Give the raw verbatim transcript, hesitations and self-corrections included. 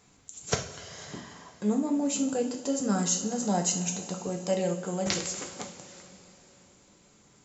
Ну, мамусенька, это ты знаешь однозначно, что такое тарелка ладец.